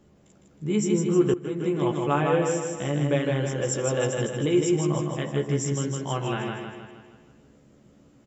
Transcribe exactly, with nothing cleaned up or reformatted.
These include the printing of flyers and banners as well as the placement of advertisements online.